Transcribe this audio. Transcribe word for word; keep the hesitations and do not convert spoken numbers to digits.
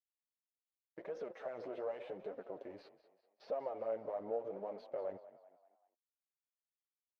Because of transliteration difficulties, some are known by more than one spelling.